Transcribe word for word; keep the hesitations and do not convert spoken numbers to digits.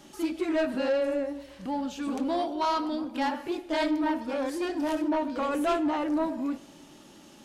si tu le veux. Bonjour mon roi, mon capitaine, ma vieille, colonel, mon colonel, mon goût.